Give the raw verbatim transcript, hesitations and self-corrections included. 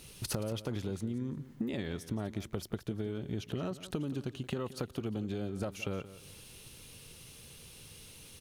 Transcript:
wcale aż tak źle z nim nie jest. Ma jakieś perspektywy jeszcze raz? Czy to będzie taki kierowca, który będzie zawsze